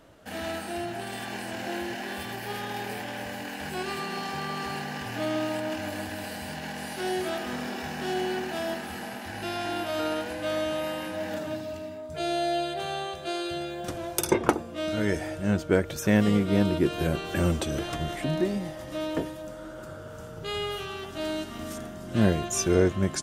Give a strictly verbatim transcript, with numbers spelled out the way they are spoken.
Okay, now it's back to sanding again to get that down to where it should be. Alright, so I've mixed